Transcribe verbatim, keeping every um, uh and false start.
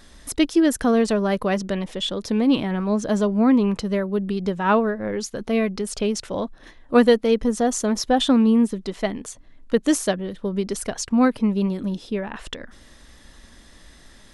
Conspicuous colors are likewise beneficial to many animals as a warning to their would-be devourers that they are distasteful, or that they possess some special means of defense, but this subject will be discussed more conveniently hereafter.